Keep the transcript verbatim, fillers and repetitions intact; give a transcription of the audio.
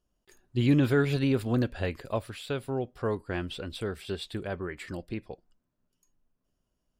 The University of Winnipeg offers several programs and services to Aboriginal people.